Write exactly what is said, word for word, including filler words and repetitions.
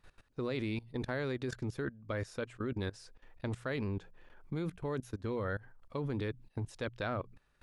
The lady, entirely disconcerted by such rudeness, and frightened, moved towards the door, opened it, and stepped out.